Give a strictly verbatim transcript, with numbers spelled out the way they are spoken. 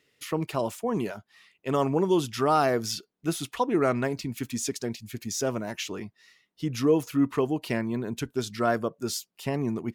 from California. And on one of those drives, this was probably around nineteen fifty-six, nineteen fifty-seven, actually, he drove through Provo Canyon and took this drive up this canyon that we